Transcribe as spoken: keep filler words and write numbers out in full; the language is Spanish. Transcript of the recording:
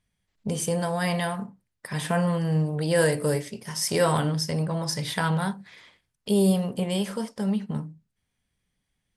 diciendo, bueno, cayó en un biodecodificación, no sé ni cómo se llama, y, y le dijo esto mismo.